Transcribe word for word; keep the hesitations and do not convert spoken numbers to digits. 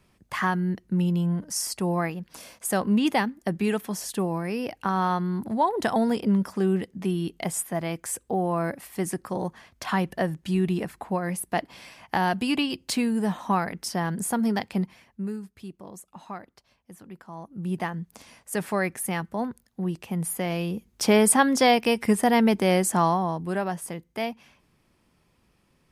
담 meaning story. So 미담, a beautiful story, um, won't only include the aesthetics or physical type of beauty, of course, but uh, beauty to the heart, um, something that can move people's heart is what we call 미담. So for example, we can say 제삼자에게 그 사람에 대해서 물어봤을 때